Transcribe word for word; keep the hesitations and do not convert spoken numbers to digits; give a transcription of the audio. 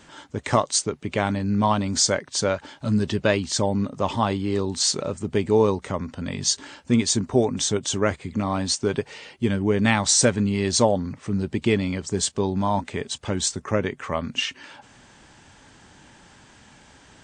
the cuts that began in the mining sector and the debate on the high yields of the big oil companies. I think it's important to, to recognise that, you know, we're now seven years on from the beginning of this bull market post the credit crunch.